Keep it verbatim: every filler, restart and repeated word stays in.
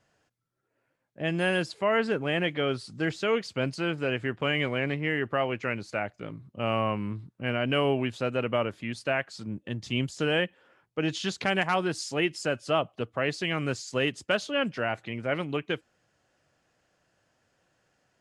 And then as far as Atlanta goes, they're so expensive that if you're playing Atlanta here, you're probably trying to stack them. Um, and I know we've said that about a few stacks and, and teams today, but it's just kind of how this slate sets up. The pricing on this slate, especially on DraftKings, I haven't looked at